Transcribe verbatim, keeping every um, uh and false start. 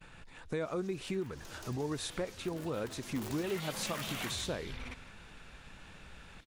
They are only human and will respect your words if you really have something to say.